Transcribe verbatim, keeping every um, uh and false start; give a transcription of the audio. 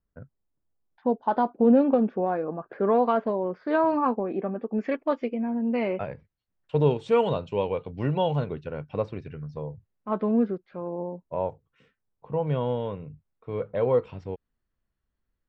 저 바다 보는 건 좋아요. 막 들어가서 수영하고 이러면 조금 슬퍼지긴 하는데, 아, 저도 수영은 안 좋아하고 약간 물멍 하는 거 있잖아요. 바닷소리 들으면서. 아, 너무 좋죠. 어, 그러면 그 애월 가서